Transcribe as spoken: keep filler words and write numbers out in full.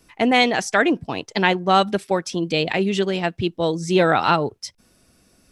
And then a starting point. And I love the fourteen day. I usually have people zero out